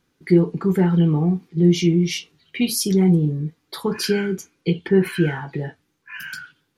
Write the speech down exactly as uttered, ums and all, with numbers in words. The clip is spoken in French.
Gouvernement le juge pusillanime, trop tiède et peu fiable.